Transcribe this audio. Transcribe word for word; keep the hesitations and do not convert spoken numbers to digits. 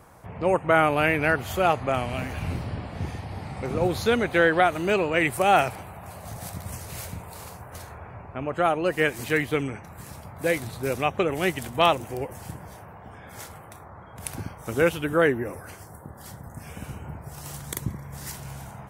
northbound lane, there's the southbound lane. There's an old cemetery right in the middle of eighty-five. I'm gonna try to look at it and show you some of the dates and stuff, and I'll put a link at the bottom for it. But this is the graveyard.